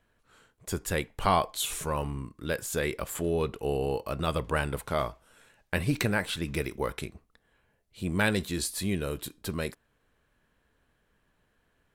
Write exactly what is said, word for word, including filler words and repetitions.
to take parts from, let's say, a Ford or another brand of car, and he can actually get it working. He manages to, you know, to, to make